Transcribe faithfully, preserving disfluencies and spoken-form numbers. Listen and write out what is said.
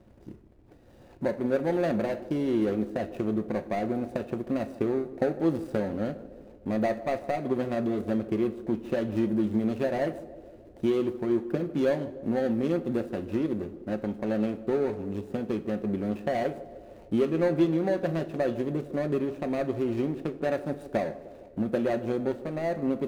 Bom, primeiro vamos lembrar que a iniciativa do Propag é uma iniciativa que nasceu com a oposição, né? No mandato passado, o governador Zema queria discutir a dívida de Minas Gerais, que ele foi o campeão no aumento dessa dívida, né? Estamos falando em torno de cento e oitenta bilhões de reais, e ele não via nenhuma alternativa à dívida se não aderir ao chamado regime de recuperação fiscal. Muito aliado de Jair Bolsonaro, nunca